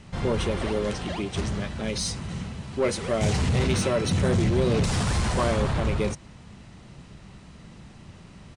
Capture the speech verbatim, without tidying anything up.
Of course, you have to go rescue Peach. Isn't that nice? What a surprise. And he saw this Kirby really quietly kind of gets